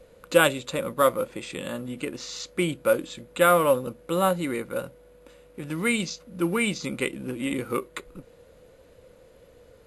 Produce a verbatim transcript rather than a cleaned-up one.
Dad used to take my brother fishing, and you get the speedboats and go along the bloody river. If the reeds, the weeds didn't get you the, your hook,